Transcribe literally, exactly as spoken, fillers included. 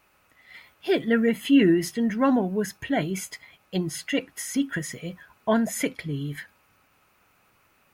Hitler refused and Rommel was placed, in strict secrecy, on sick leave.